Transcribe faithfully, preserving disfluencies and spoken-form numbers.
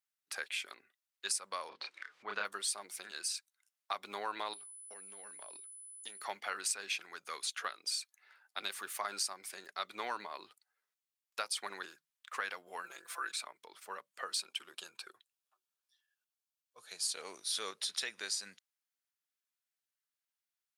detection is about whether something is abnormal or normal in comparison with those trends. And if we find something abnormal, that's when we create a warning, for example, for a person to look into. Okay, so so to take this in